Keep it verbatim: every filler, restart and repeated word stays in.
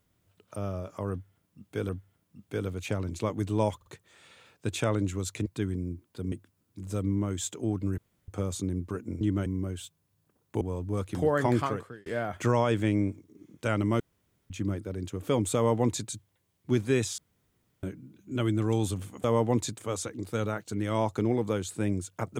uh, are a bit of bit of a challenge. Like with Locke, the challenge was doing the the most ordinary person in Britain. You made most world working Pouring with concrete, concrete yeah. driving down a motorway. You make that into a film. So I wanted to, with this, knowing the rules of, though I wanted first, second, third act and the arc and all of those things at the